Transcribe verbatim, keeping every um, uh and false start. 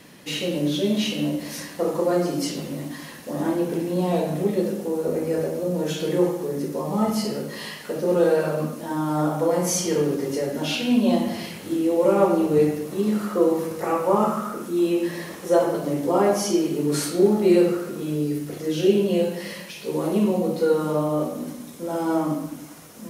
Мужчины с женщинами, руководителями, они применяют более такую, я так думаю, что легкую дипломатию, которая а, балансирует эти отношения и уравнивает их в правах и в заработной плате, и в условиях, и в продвижениях, что они могут а, на